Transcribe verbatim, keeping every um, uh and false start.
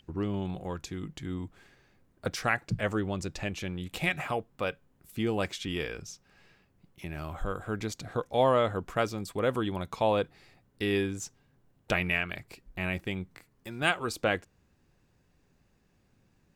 room or to to attract everyone's attention, you can't help but feel like she is. You know, her her just her aura, her presence, whatever you want to call it, is dynamic. And I think in that respect,